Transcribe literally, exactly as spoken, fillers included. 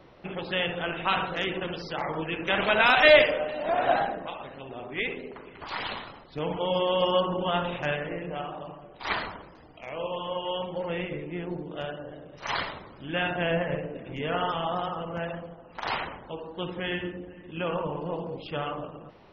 الحسين الحاج هيثم السعودي الكربلائي بارك الله فيك. تمر حيدر عمري وأهلك يا من الطفل لو شاف